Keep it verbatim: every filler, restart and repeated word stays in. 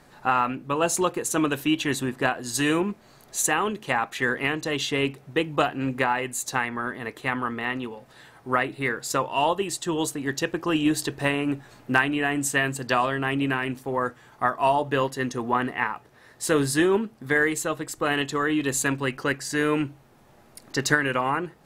Um, but let's look at some of the features. We've got zoom, sound capture, anti-shake, big button, guides, timer, and a camera manual right here. So all these tools that you're typically used to paying ninety-nine cents, a dollar ninety-nine for, are all built into one app. So zoom, very self-explanatory. You just simply click zoom to turn it on.